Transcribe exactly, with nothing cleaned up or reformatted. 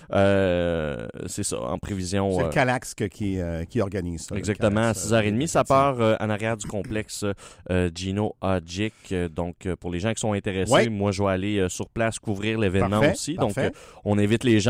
Euh, c'est ça, en prévision. C'est euh, le Calax qui, euh, qui organise ça. Exactement, Calax, à six heures trente. Euh, ça part euh, en arrière du complexe euh, Gino Odjick. Euh, donc, euh, pour les gens qui sont intéressés, ouais. moi, je vais aller euh, sur place couvrir l'événement parfait, aussi. Parfait. Donc, euh, on invite les gens